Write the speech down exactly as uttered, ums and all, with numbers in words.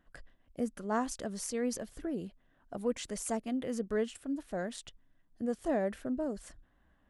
is the last of a series of three, of which the second is abridged from the first, and the third from both.